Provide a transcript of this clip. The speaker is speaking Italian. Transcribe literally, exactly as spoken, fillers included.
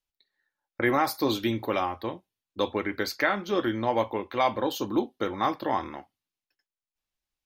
Rimasto svincolato, dopo il ripescaggio rinnova col club rossoblù per un altro anno.